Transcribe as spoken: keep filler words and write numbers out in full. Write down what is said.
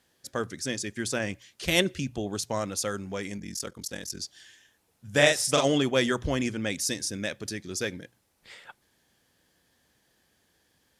It's perfect sense. If you're saying, can people respond a certain way in these circumstances? That's the only way your point even made sense in that particular segment.